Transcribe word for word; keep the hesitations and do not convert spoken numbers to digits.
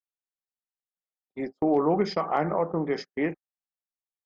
Die zoologische Einordnung der Spezies